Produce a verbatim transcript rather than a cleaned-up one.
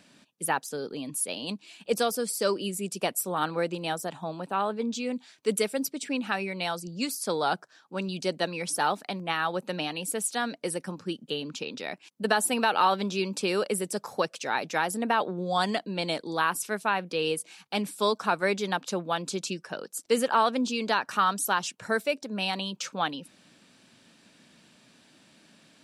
is absolutely insane. It's also so easy to get salon-worthy nails at home with Olive and June. The difference between how your nails used to look when you did them yourself and now with the Mani system is a complete game changer. The best thing about Olive and June too is it's a quick dry. Dries in about one minute, lasts for five days, and full coverage in up to one to two coats. Visit oliveandjune.com slash perfect Mani twenty.